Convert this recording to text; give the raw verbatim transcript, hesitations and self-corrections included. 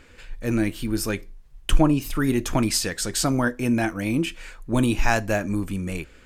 and like he was like twenty-three to twenty-six, like somewhere in that range when he had that movie made.